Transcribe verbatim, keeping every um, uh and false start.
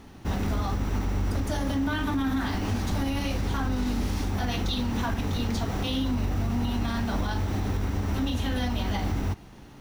มันก็ก็เจอกันบ้างทำอาหารช่วยทำอะไรกินพาไปกินช้อปปิ้งนู่นนี่นั่นแต่ว่าก็มีแค่เรื่องนี้แหละ